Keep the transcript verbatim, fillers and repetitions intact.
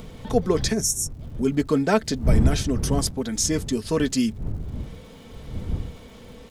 Couple of tests will be conducted by National Transport and Safety Authority